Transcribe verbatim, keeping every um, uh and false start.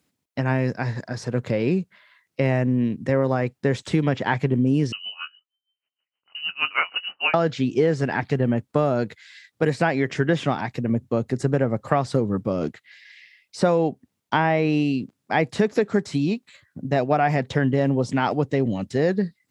and I, I, I said, okay. And they were like, there's too much academia. Biology is an academic book, but it's not your traditional academic book. It's a bit of a crossover book. So I I took the critique that what I had turned in was not what they wanted.